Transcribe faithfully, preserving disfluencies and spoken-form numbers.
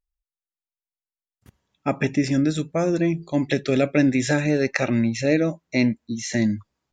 A petición de su padre, completó el aprendizaje de carnicero en Isen.